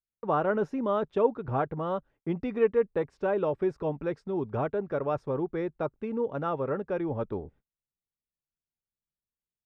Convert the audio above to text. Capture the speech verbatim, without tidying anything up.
વારાણસીમાં ચૌકઘાટમાં integrated textile office કોમ્પ્લેક્સનું ઉદ્ઘાટન કરવા સ્વરૂપે તકતીનું અનાવરણ કર્યું હતું.